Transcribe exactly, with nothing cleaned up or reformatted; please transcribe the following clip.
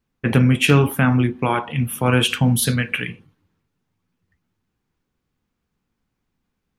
at the Mitchell family plot in Forest Home Cemetery.